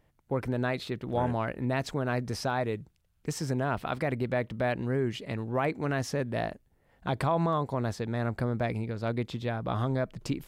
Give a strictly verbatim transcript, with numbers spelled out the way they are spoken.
working the night shift at Walmart. Right. And that's when I decided, this is enough. I've got to get back to Baton Rouge. And right when I said that, I called my uncle and I said, man, I'm coming back. And he goes, I'll get you a job. I hung up the t-